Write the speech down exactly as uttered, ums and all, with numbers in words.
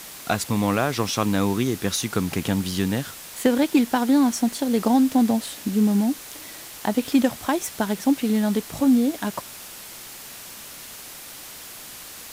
À ce moment-là, Jean-Charles Naouri est perçu comme quelqu'un de visionnaire. C'est vrai qu'il parvient à sentir les grandes tendances du moment. Avec Leader Price, par exemple, il est l'un des premiers à